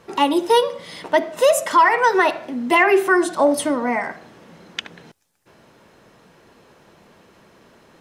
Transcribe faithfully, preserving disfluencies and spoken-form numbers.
anything, but this card was my very first ultra rare.